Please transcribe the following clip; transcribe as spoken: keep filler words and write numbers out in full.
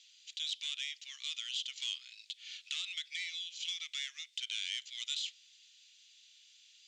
his body for others to find. Don McNeil flew to Beirut today for this